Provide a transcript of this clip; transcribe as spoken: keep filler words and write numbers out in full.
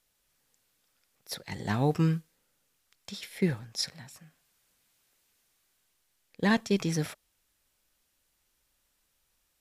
zu erlauben, dich führen zu lassen. Lad dir diese